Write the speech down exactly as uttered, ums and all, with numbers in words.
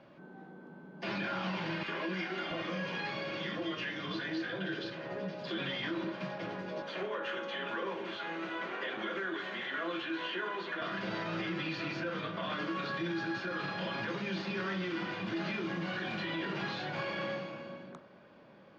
Now, from Chicago, you're watching Jose Sanders. Soon to you, sports with Jim Rose, and weather with meteorologist Cheryl Scott. A B C seven Eyewitness News at seven on W C R U. The U continues.